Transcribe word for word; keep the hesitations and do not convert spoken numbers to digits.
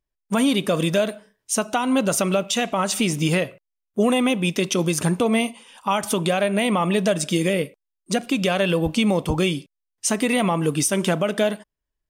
वहीं रिकवरी दर सत्तानवे दशमलव छह पाँच फीसदी है। पुणे में बीते चौबीस घंटों में आठ सौ ग्यारह नए मामले दर्ज किए गए, जबकि ग्यारह लोगों की मौत हो गई। सक्रिय मामलों की संख्या बढ़कर